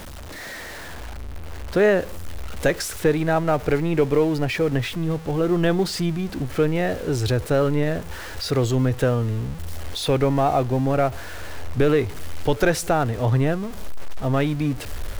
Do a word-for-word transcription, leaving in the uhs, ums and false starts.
To je text, který nám na první dobrou z našeho dnešního pohledu nemusí být úplně zřetelně srozumitelný. Sodoma a Gomora byly potrestány ohněm a mají být